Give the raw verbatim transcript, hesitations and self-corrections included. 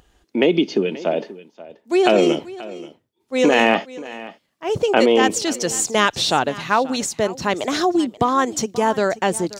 Maybe two inside. Maybe two inside. Really? I don't know. Really? I don't know. Really? Nah. Really? Nah. I think that I mean, that's just I mean, a snapshot of how we spend time and how we bond together as a